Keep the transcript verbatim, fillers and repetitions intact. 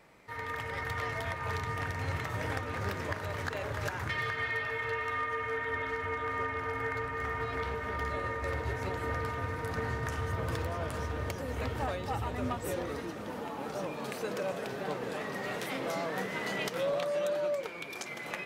animace.